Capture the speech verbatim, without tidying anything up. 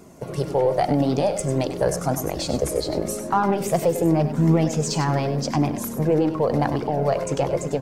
people that need it to make those conservation decisions. Our reefs are facing their greatest challenge, and it's really important that we all work together to give